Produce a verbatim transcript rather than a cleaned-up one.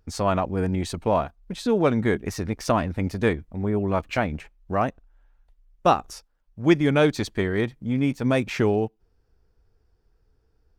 and sign up with a new supplier, which is all well and good. It's an exciting thing to do, and we all love change, right? But with your notice period, you need to make sure